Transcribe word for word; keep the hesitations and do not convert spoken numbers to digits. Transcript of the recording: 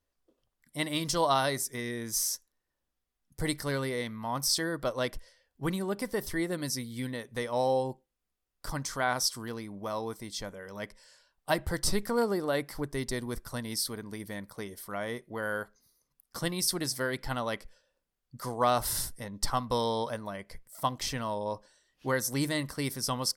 And Angel Eyes is pretty clearly a monster, but like when you look at the three of them as a unit, they all contrast really well with each other. Like I particularly like what they did with Clint Eastwood and Lee Van Cleef, right? Where Clint Eastwood is very kind of like gruff and tumble and like functional, whereas Lee Van Cleef is almost